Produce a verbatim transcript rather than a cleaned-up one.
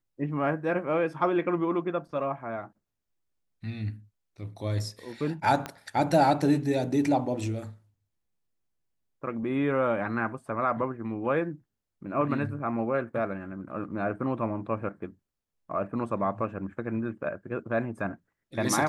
مش معترف قوي، صحابي اللي كانوا بيقولوا كده بصراحة يعني. امم. طب كويس. وكنت قعدت قعدت قعدت قد ايه قد إيه تلعب بابجي بقى؟ فترة كبيرة يعني. أنا بص، أنا بلعب ببجي موبايل من أول ما نزلت على امم. الموبايل فعلا يعني، من أول- من ألفين وتمنتاشر كده أو ألفين وسبعتاشر، مش فاكر نزلت في في في أنهي سنة. كان اللي لسه معايا